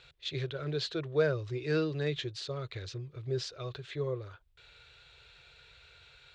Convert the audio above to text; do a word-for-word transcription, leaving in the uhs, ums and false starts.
She had understood well the ill-natured sarcasm of Miss Altifiorla.